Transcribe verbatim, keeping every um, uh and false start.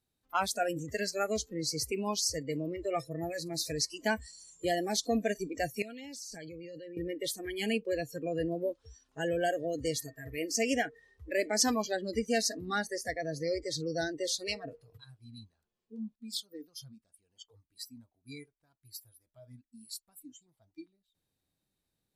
hasta veintitrés grados, pero insistimos, de momento la jornada es más fresquita y además con precipitaciones. Ha llovido débilmente esta mañana y puede hacerlo de nuevo a lo largo de esta tarde. Enseguida repasamos las noticias más destacadas de hoy. Te saluda antes Sonia Maroto. Adivina, un piso de dos habitaciones con piscina cubierta, pistas de pádel y espacios infantiles